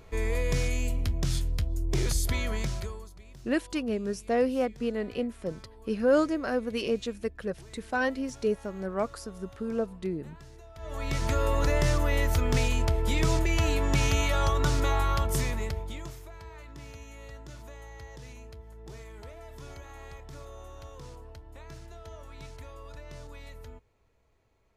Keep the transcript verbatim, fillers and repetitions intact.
Lifting him as though he had been an infant, he hurled him over the edge of the cliff to find his death on the rocks of the Pool of Doom.